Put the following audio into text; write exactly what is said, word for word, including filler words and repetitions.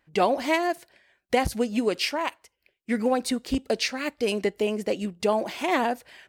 don't have, that's what you attract. You're going to keep attracting the things that you don't have